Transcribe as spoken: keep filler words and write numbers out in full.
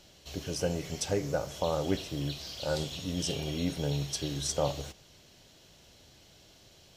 because then you can take that fire with you and use it in the evening to start the